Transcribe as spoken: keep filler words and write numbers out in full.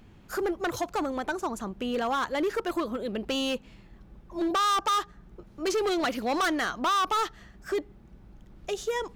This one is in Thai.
คือมันมันคบกับมึงมาตั้งสองสามปีแล้วอะแล้วนี่คือไปคุยกับคนอื่นเป็นปีมึงบ้าปะไม่ใช่มึงหมายถึงว่ามันอะบ้าปะคือไอ้เหี้ย